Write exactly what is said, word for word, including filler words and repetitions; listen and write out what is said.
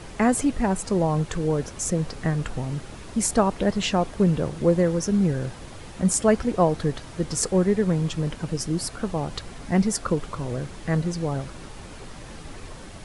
As he passed along towards Saint Antoine, he stopped at a shop window where there was a mirror, and slightly altered the disordered arrangement of his loose cravat, and his coat collar, and his wile.